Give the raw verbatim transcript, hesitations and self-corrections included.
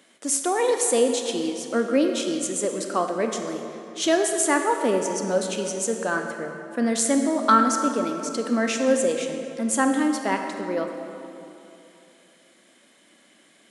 The story of sage cheese, or green cheese as it was called originally, shows the several phases most cheeses have gone through, from their simple, honest beginnings to commercialization, and sometimes back to the real